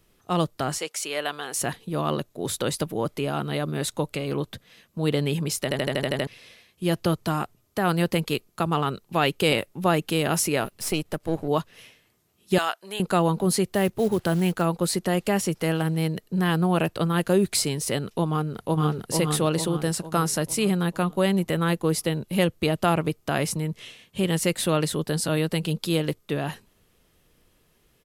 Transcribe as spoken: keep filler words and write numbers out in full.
aloittaa seksielämänsä jo alle kuusitoistavuotiaana ja myös kokeilut muiden ihmisten. Ja tota, tämä on jotenkin kamalan vaikea, vaikea asia siitä puhua. Ja niin kauan kun sitä ei puhuta, niin kauan kun sitä ei käsitellä, niin nämä nuoret on aika yksin sen oman, oman seksuaalisuutensa oman, kanssa. Oman, Et siihen oman, aikaan, kun eniten aikuisten helppiä tarvittaisiin, niin heidän seksuaalisuutensa on jotenkin kiellettyä